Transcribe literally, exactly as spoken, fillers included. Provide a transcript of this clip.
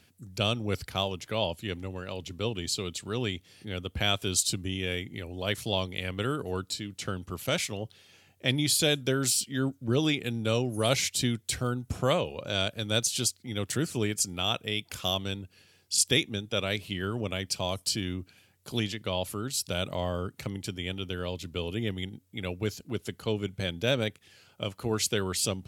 done with college golf. You have no more eligibility. So it's really, you know, the path is to be a, you know, lifelong amateur or to turn professional. And you said there's, you're really in no rush to turn pro. Uh, and that's just, you know, truthfully, it's not a common statement that I hear when I talk to collegiate golfers that are coming to the end of their eligibility. I mean, you know, with, with the COVID pandemic, of course, there were some